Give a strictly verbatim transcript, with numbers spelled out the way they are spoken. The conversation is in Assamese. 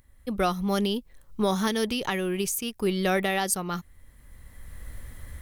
ব্ৰহ্মণী, মহানদী আৰু ঋষিকুল্যৰ দ্বাৰা জমা